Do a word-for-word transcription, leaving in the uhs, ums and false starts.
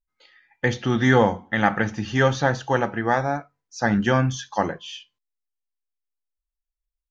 Estudió en la prestigiosa escuela privada Saint John's College.